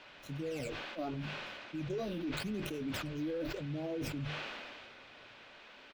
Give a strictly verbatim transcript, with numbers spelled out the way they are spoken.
today. Um, the ability to communicate between the Earth and Mars and